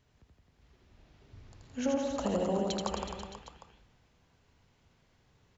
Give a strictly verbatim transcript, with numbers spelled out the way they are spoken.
жесткая эротика